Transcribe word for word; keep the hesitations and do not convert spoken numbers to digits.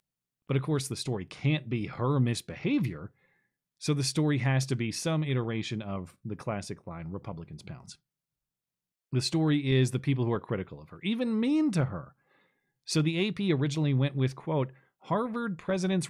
But of course, the story can't be her misbehavior, so the story has to be some iteration of the classic line, Republicans pounce. The story is the people who are critical of her, even mean to her. So the A P originally went with, quote, Harvard president's